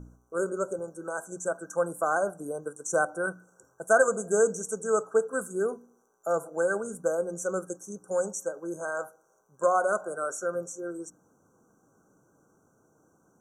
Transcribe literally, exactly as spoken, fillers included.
We're going to be looking into Matthew chapter twenty-five, the end of the chapter. I thought it would be good just to do a quick review of where we've been and some of the key points that we have brought up in our sermon series.